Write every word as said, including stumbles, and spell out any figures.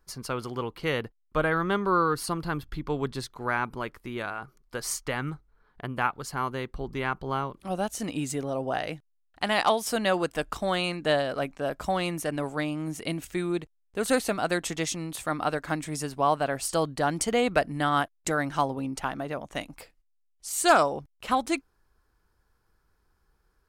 since I was a little kid. But I remember sometimes people would just grab like the uh, the stem, and that was how they pulled the apple out. Oh, that's an easy little way. And I also know with the coin, the like the coins and the rings in food, those are some other traditions from other countries as well that are still done today, but not during Halloween time, I don't think. So, Celtic